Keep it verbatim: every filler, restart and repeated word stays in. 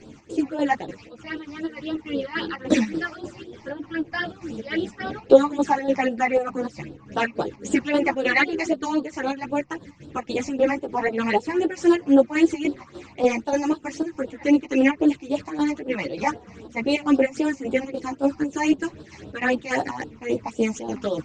cinco de la tarde. O sea, mañana darían prioridad a la segunda dosis, trasplantado, ya listado. Todo como sale en el calendario de vacunación, tal cual. Simplemente por horario que se tuvo que cerrar la puerta, porque ya simplemente por aglomeración de personal no pueden seguir eh, entrando más personas porque tienen que terminar con las que ya están adentro primero, ¿ya? Se pide comprensión, se entiende que están todos cansaditos, pero hay que pedir paciencia de todo.